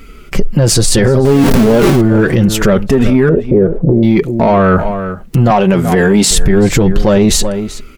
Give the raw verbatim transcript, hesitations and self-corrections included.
necessarily what we're instructed here. We are not in a very spiritual place